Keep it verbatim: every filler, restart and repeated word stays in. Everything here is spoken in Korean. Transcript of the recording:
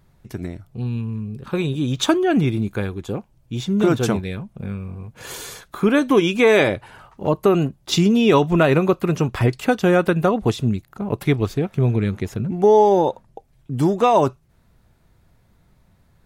드네요. 음, 하긴 이게 이천 년 일이니까요, 그죠? 이십 년 그렇죠. 전이네요. 음, 그래도 이게 어떤 진위 여부나 이런 것들은 좀 밝혀져야 된다고 보십니까? 어떻게 보세요, 김원근 의원께서는? 뭐 누가 어,